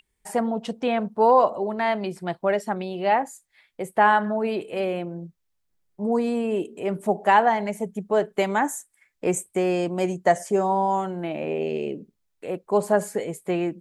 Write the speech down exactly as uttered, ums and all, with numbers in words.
Hace mucho tiempo, una de mis mejores amigas estaba muy, eh, muy enfocada en ese tipo de temas, este, meditación, eh, eh, cosas este,